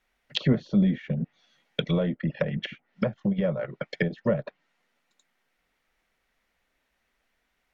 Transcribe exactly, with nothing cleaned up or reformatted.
Aqueous solution at low pH, methyl yellow appears red.